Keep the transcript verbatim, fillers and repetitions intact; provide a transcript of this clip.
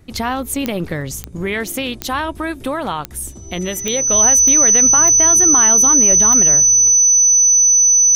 child seat anchors, rear seat child-proof door locks, and this vehicle has fewer than five thousand miles on the odometer.